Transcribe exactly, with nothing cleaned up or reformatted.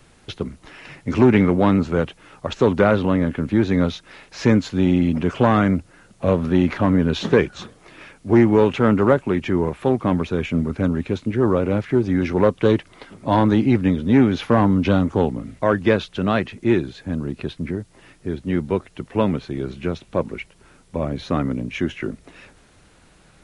system, including the ones that are still dazzling and confusing us since the decline of the communist states. We will turn directly to a full conversation with Henry Kissinger right after the usual update on the evening's news from Jan Coleman. Our guest tonight is Henry Kissinger. His new book, Diplomacy, is just published by Simon and Schuster.